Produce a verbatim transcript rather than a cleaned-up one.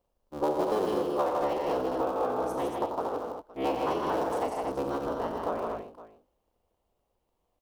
বহুতো নিয়োগকৰ্তাই তেওঁলোকৰ কৰ্মচাৰীসকলক ৰেহাই আৰু স্বাস্থ্য বীমা প্ৰদান কৰে।